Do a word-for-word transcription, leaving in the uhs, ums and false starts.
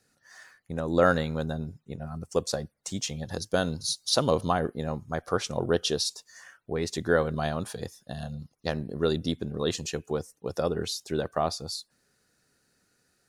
you know, learning, and then, you know, on the flip side, teaching it has been some of my, you know, my personal richest ways to grow in my own faith and, and really deepen the relationship with, with others through that process.